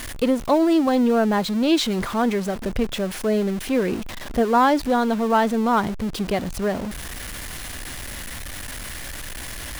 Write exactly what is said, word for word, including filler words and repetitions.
It is only when your imagination conjures up the picture of flame and fury that lies beyond the horizon line that you get a thrill.